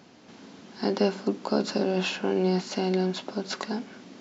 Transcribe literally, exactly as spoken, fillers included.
are there food courts or restaurants near Ceylon Sports Club?